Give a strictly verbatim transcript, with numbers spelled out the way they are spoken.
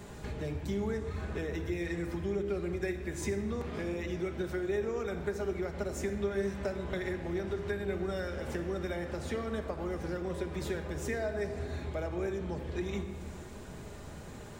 En Kiwi eh, y que en el futuro esto nos permita ir creciendo eh, y durante febrero la empresa lo que va a estar haciendo es estar eh, moviendo el tren en alguna, hacia algunas de las estaciones para poder ofrecer algunos servicios especiales, para poder ir, ir